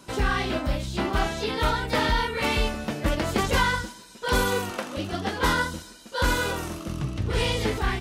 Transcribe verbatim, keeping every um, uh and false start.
Try a wish, you hope she loaned a ring. Her wishes drop, boom, winkle the ball, boom. Wizard